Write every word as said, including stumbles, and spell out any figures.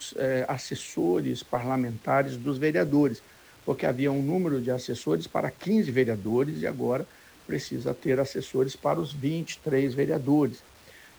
é, assessores parlamentares dos vereadores, porque havia um número de assessores para quinze vereadores e agora precisa ter assessores para os vinte e três vereadores.